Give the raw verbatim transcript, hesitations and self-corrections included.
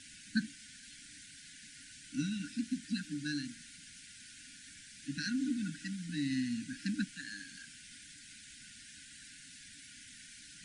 اه حته كده في البلد. انت عارف برضه انا بحب بحب